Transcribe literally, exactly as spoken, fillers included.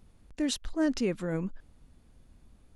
There's plenty of room.